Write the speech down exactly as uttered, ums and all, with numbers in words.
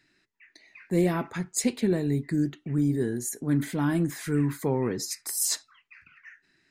They are particularly good weavers when flying through forests.